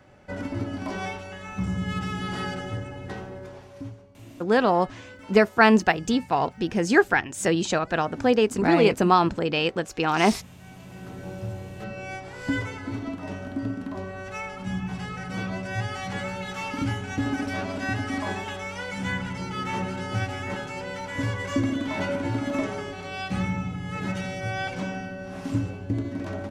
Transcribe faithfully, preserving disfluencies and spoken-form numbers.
Little, they're friends by default because you're friends, so you show up at all the play dates, and right. really it's a mom play date, let's be honest.